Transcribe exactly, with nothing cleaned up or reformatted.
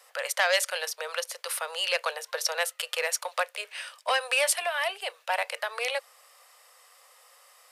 pero esta vez con los miembros de tu familia, con las personas que quieras compartir, o envíaselo a alguien para que también le